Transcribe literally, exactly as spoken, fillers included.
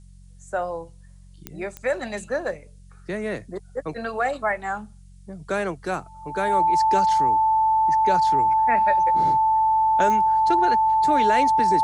So yeah. your feeling is good. Yeah, yeah. It's I'm, a new wave right now. Yeah, I'm going on gut. I'm going on. It's guttural. It's guttural. um, talk about the Tory Lanez business.